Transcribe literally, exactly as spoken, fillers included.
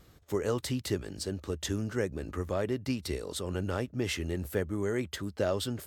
For L T Timmons and Platoon Dregman provided details on a night mission in February two thousand